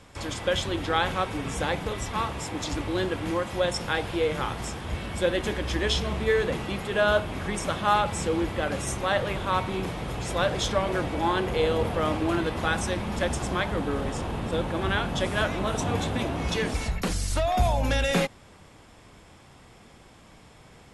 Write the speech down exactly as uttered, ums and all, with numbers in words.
They're specially dry hopped with Zyklus hops, which is a blend of Northwest I P A hops. So they took a traditional beer, they beefed it up, increased the hops, so we've got a slightly hoppy, slightly stronger blonde ale from one of the classic Texas microbreweries. So come on out, check it out, and let us know what you think. Cheers. So many